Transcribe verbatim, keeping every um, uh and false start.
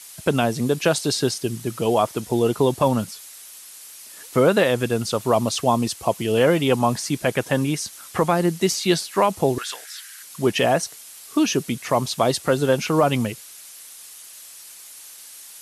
weaponizing the justice system to go after political opponents. Further evidence of Ramaswamy's popularity among CPAC attendees provided this year's straw poll results, which asked who should be Trump's vice presidential running mate.